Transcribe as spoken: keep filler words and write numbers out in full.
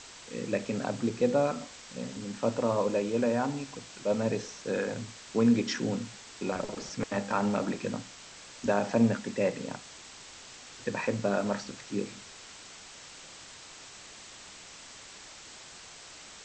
لكن قبل كده من فترة قليلة يعني كنت بمارس وينج تشون، لو سمعت عنه قبل كده. ده فن قتالي يعني، كنت بحب أمارسه كتير.